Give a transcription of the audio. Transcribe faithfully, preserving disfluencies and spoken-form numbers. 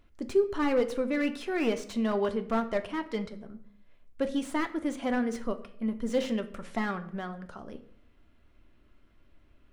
The two pirates were very curious to know what had brought their captain to them, but he sat with his head on his hook in a position of profound melancholy.